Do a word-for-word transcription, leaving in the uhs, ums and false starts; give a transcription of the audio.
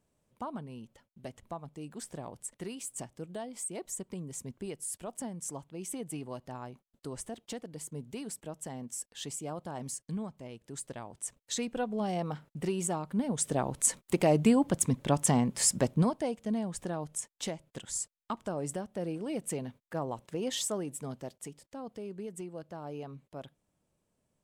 pamanīta, bet pamatīgi uztrauc trīs ceturdaļas, jeb septiņdesmit pieci procenti Latvijas iedzīvotāju. Tostarp četrdesmit divi procenti šis jautājums noteikti uztrauc. Šī problēma drīzāk neuztrauc tikai divpadsmit procentus, bet noteikti neuztrauc četrus. Aptaujas dati arī liecina, ka latvieši salīdzinot ar citu tautību iedzīvotājiem par